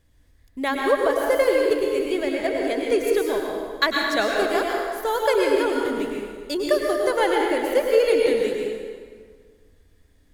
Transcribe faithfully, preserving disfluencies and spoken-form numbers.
నాకు బస్సులో ఇంటికి తిరిగి వెళ్ళడం ఎంత ఇష్టమో. అది చౌకగా, సౌకర్యంగా ఉంటుంది, ఇంకా కొత్త వాళ్ళని కలిసే వీలుంటుంది.